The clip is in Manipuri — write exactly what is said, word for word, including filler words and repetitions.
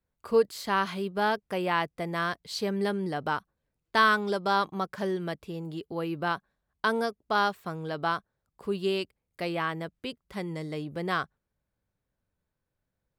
ꯈꯨꯠ ꯁꯥ ꯍꯩꯕ ꯀꯌꯥꯇꯅ ꯁꯦꯝꯂꯝꯂꯕ ꯇꯥꯡꯂꯕ ꯃꯈꯜ ꯃꯊꯦꯟꯒꯤ ꯑꯣꯏꯕ ꯑꯉꯛꯄ ꯐꯪꯂꯕ ꯈꯨꯌꯦꯛ ꯀꯌꯥꯅ ꯄꯤꯛ ꯊꯟꯅ ꯂꯩꯕꯅ